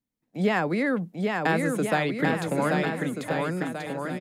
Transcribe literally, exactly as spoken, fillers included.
Yeah, we're yeah, as we're, a society yeah, pretty, torn, pretty torn, pretty torn, pretty torn.